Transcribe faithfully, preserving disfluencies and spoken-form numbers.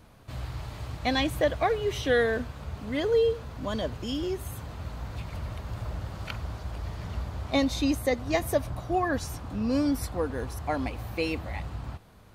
And I said, are you sure? Really? One of these? And she said, yes, of course. Moon squirters are my favorite.